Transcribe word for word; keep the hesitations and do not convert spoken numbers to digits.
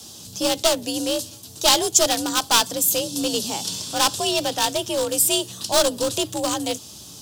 Theatre B में कैलूचरण महापात्र से मिली है। और आपको ये बता दें कि ओडिसी और गोटीपुआ नृत्य